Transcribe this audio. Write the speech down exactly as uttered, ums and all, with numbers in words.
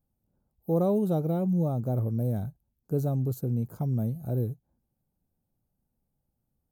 अराव जाग्रा मुवा गारहरनाया गोजाम बोसोरनि खामनाय आरो